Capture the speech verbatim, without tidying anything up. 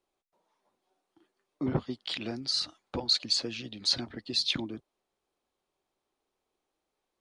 Ulrich Lenz pense qu'il s'agit d'une simple question de